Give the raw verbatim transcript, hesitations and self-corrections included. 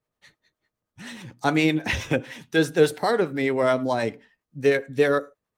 I mean, there's there's part of me where I'm like, there there